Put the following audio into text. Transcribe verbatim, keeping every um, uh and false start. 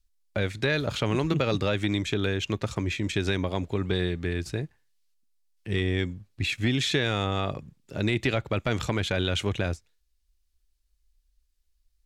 ההבדל, עכשיו אני לא מדבר על דרייבינים של שנות החמישים, שזה עם הרמקול בזה, בשביל שה... אני הייתי רק ב-אלפיים וחמש, היה לי להשוות לאז.